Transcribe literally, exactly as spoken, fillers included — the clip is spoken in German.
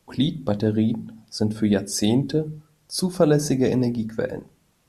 Polyd-Batterien sind für Jahrzehnte zuverlässige Energiequellen.